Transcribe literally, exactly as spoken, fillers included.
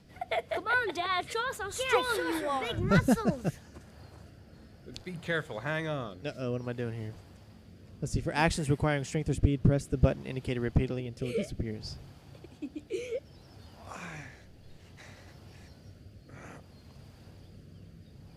Come on, Dad, show us how strong yeah, you are. Big muscles. Be careful, hang on. Uh-oh, what am I doing here? Let's see, for actions requiring strength or speed, press the button indicated repeatedly until it disappears.